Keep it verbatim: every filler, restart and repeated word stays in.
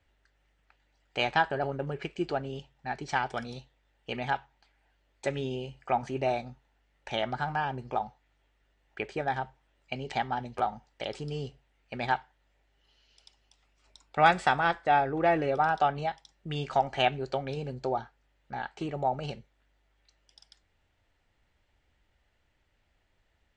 แต่ถ้าเกิดเราดับเบิลคลิกที่ตัวนี้นะที่ชาตัวนี้เห็นไหมครับจะมีกล่องสีแดงแถมมาข้างหน้าหนึ่งกล่องเปรียบเทียบนะครับอันนี้แถมมาหนึ่งกล่องแต่ที่นี่เห็นไหมครับเพราะฉะนั้นสามารถจะรู้ได้เลยว่าตอนนี้มีของแถมอยู่ตรงนี้หนึ่งตัวนะที่เรามองไม่เห็น